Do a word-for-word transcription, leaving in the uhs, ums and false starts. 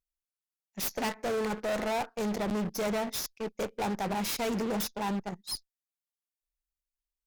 Es tracta d'una torre entre mitgeres que té planta baixa i dues plantes.